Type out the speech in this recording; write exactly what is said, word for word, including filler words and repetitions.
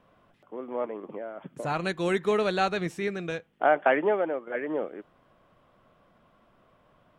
Good morning. സാറിനെ കോഴിക്കോട് വല്ലാതെ miss ചെയ്യുന്നുണ്ട്. ആ കഴിഞ്ഞു കഴിഞ്ഞു